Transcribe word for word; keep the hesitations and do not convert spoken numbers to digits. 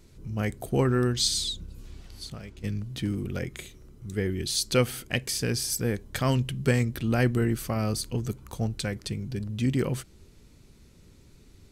my quarters, so I can do like various stuff, access the account bank library files of the contacting the duty of